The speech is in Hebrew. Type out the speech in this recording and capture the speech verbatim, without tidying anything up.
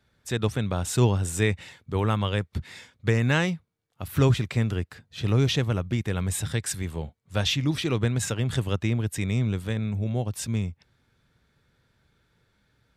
יוצא דופן בעשור הזה בעולם הראפ. בעיניי, הפלואו של קנדריק, שלא יושב על הביט אלא משחק סביבו, והשילוב שלו בין מסרים חברתיים רציניים לבין הומור עצמי,